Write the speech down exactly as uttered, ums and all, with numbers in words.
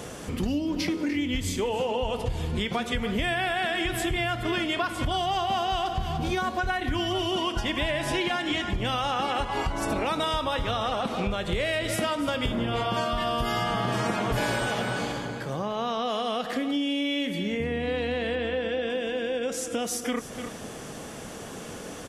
Тучи принесет, и потемнеет светлый небосвод. Я подарю тебе сияние дня, страна моя, надейся на меня. Как невеста скрыта.